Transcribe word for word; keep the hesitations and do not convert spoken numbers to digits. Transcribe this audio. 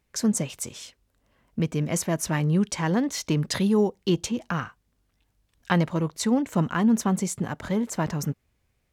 sechsundsechzig. Mit dem S W R zwei New Talent, dem Trio E T A. Eine Produktion vom einundzwanzigsten April zweitausend.